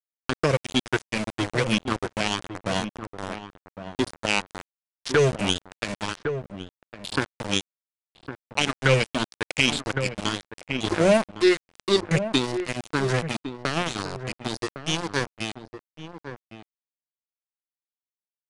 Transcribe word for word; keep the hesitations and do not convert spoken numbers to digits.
I thought it was interesting that they really doubled down on that. Is that Sylvie and not Sylvie and certainly, I don't know if that's the case with it. That is interesting in terms of the style, because it feels like